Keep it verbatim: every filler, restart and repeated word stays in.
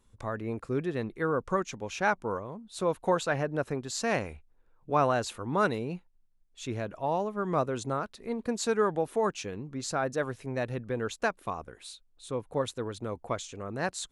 The party included an irreproachable chaperone, so of course I had nothing to say, while as for money, she had all of her mother's not inconsiderable fortune, besides everything that had been her stepfather's, so of course there was no question on that score.